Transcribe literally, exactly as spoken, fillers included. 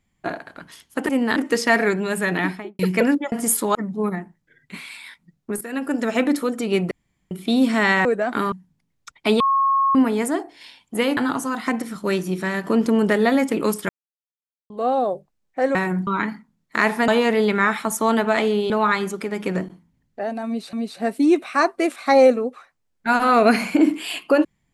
فترة ان انا التشرد مثلا او حاجة، يعني كانوا بنتي الصغار بيحبوها. بس انا كنت بحب طفولتي جدا، فيها وده. اه ايام مميزة. زي انا اصغر حد في اخواتي، فكنت مدللة الاسرة. الله، حلو. عارفة الصغير اللي معاه حصانة بقى اللي هو عايزه كده كده. انا مش مش هسيب حد في حاله. اه. كنت